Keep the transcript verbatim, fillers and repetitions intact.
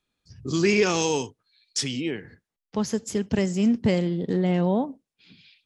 Leo to you. Pot să ți-l prezint pe Leo